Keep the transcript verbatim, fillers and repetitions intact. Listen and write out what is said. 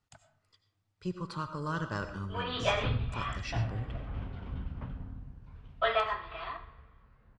People talk a lot about omens, thought the shepherd.